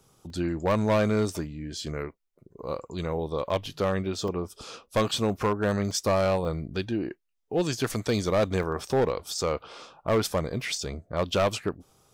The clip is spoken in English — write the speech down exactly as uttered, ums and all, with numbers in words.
do one-liners. They use, you know, uh, you know, all the object-oriented sort of functional programming style, and they do all these different things that I'd never have thought of. So I always find it interesting. Our JavaScript